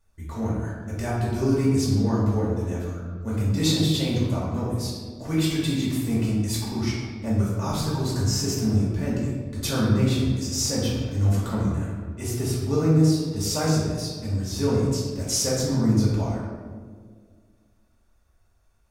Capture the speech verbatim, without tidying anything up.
Corner, adaptability is more important than ever. When conditions change without notice, quick strategic thinking is crucial, and with obstacles consistently impending, determination is essential in overcoming them. It's this willingness, decisiveness, and resilience that sets Marines apart.